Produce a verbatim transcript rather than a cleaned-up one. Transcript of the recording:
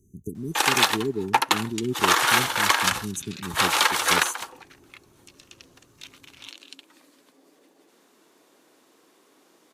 but much better global and local contrast enhancement methods exist.